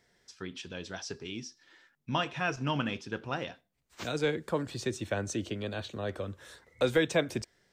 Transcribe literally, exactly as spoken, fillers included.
for each of those recipes. Mike has nominated a player. As a Coventry City fan seeking a national icon, I was very tempted